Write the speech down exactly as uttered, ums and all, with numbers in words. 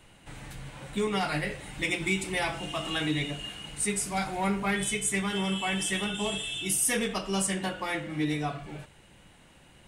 क्यों ना रहे, लेकिन बीच में आपको पतला मिलेगा। Six one point six seven, one point seven four, इससे भी पतला सेंटर पॉइंट मिलेगा आपको।